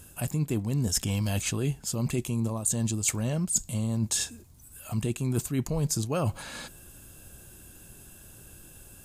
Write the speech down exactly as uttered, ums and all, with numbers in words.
I think they win this game, actually. So I'm taking the Los Angeles Rams, and I'm taking the three points as well.